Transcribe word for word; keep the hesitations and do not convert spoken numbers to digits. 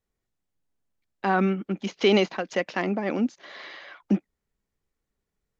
Ähm, und die Szene ist halt sehr klein bei uns. Und